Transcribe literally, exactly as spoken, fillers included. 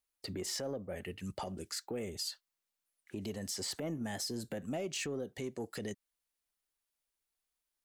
to be celebrated in public squares. He didn't suspend masses, but made sure that people could